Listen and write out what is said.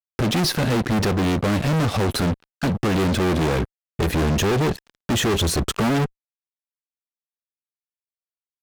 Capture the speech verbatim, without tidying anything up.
Produced for A P W by Emma Holton at Brilliant Audio. If you enjoyed it, be sure to subscribe,